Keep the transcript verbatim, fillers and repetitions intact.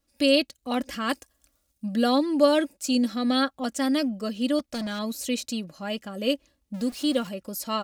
पेट अर्थात् ब्लमबर्ग चिह्नमा अचानक गहिरो तनाउ सृष्टि भएकाले दुखिरहेको छ।